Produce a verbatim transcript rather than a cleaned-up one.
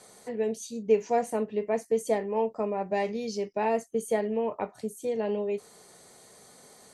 Même si des fois ça me plaît pas spécialement, comme à Bali, j'ai pas spécialement apprécié la nourriture.